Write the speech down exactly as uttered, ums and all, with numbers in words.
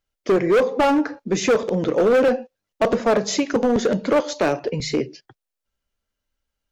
De rjochtbank besjocht ûnder oare oft der foar it sikehûs in trochstart yn sit.